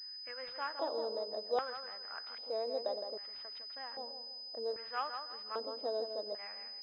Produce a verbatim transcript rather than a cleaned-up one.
It was thought that women as well as men ought to share in the benefits of such a plan, and the result was Monticello's seminary.